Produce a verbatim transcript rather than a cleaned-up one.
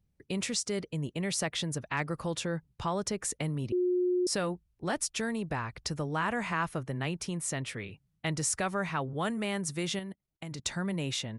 You're interested in the intersections of agriculture, politics, and media. So, let's journey back to the latter half of the nineteenth century and discover how one man's vision and determination